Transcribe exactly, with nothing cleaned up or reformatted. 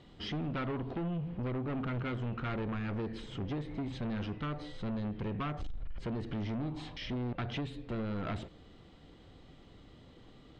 Dar oricum vă rugăm ca în cazul în care mai aveți sugestii să ne ajutați, să ne întrebați, să ne sprijiniți și acest aspect